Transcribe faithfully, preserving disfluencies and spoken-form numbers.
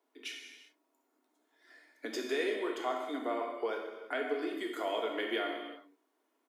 And today we're talking about what I believe you call it, and maybe I'm